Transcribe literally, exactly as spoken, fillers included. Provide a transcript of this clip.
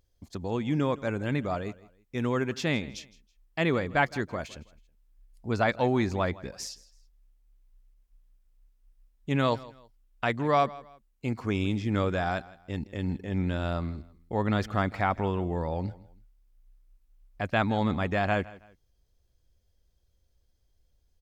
comfortable, you know it better than anybody, in order to change. Anyway, back to your question. Was I always like this? You know, I grew up in Queens, you know that, in, in, in um, organized crime capital of the world. At that moment, my dad had